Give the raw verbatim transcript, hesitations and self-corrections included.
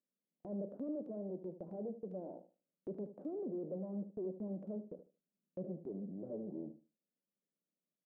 And the comic language is the hardest of all, because comedy belongs to its own culture. It is the language